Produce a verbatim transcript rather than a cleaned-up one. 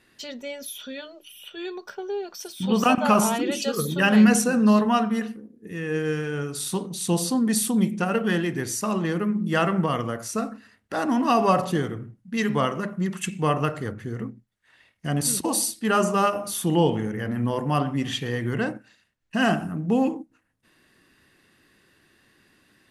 Pişirdiğin suyun suyu mu kalıyor yoksa sosa Sudan da kastım ayrıca şu. su mu Yani mesela ekliyorsun? normal bir e, so- sosun bir su miktarı bellidir. Sallıyorum yarım bardaksa ben onu abartıyorum. Bir bardak, bir buçuk bardak yapıyorum. Yani Hı. sos biraz daha sulu oluyor. Yani normal bir şeye göre. He, bu